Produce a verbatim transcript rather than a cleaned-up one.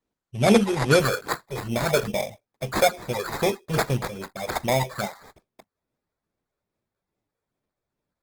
None of these rivers is navigable except for short distances by small craft.